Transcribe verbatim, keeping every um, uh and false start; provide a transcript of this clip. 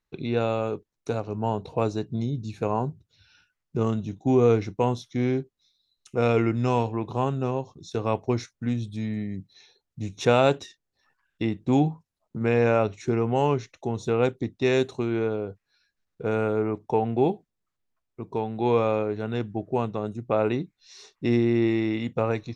Il y a carrément trois ethnies différentes. Donc, du coup, euh, je pense que euh, le Nord, le Grand Nord, se rapproche plus du, du Tchad et tout. Mais actuellement, je te conseillerais peut-être euh, euh, le Congo. Le Congo, euh, j'en ai beaucoup entendu parler et il paraît que